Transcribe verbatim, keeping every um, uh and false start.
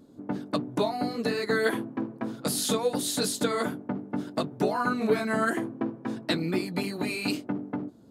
a bone digger, a soul sister, a born winner, and maybe we